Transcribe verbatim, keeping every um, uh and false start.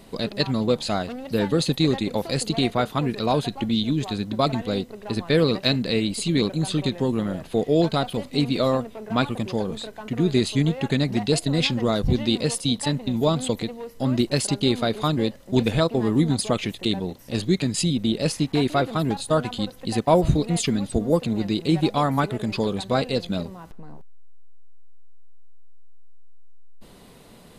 at Atmel website. The versatility of S T K five hundred allows it to be used as a debugging plate, as a parallel and a serial in-circuit programmer for all types of A V R microcontrollers. To do this, you need to connect the destination drive with the S T ten pin one socket on the S T K five hundred with the help of a ribbon-structured cable. As we can see, the S T K five hundred starter kit is a powerful instrument for working with the A V R microcontrollers by Atmel.